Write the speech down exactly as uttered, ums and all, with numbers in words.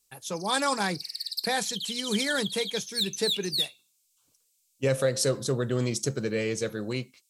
So why don't I pass it to you here and take us through the tip of the day? Yeah, Frank. So, so we're doing these tip of the days every week.